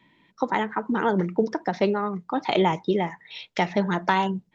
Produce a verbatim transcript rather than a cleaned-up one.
Không phải là không hẳn là mình cung cấp cà phê ngon, có thể là chỉ là cà phê hòa tan